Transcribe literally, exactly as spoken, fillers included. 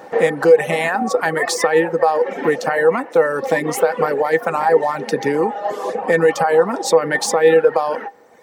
in good hands. I'm excited about retirement. There are things that my wife and I want to do in retirement, so I'm excited about